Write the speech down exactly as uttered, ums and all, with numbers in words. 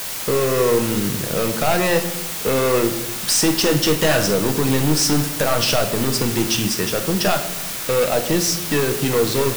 în care se cercetează, lucrurile nu sunt tranșate, nu sunt decise. Și atunci acest filozof